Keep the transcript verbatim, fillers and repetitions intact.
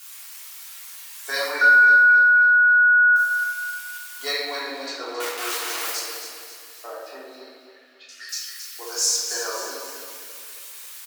Family, getting women into the workforce business, productivity, will dispel